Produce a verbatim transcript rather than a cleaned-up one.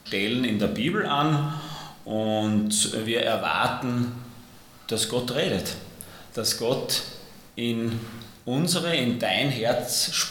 Stellen in der Bibel an und wir erwarten, dass Gott redet, dass Gott in unsere, in dein Herz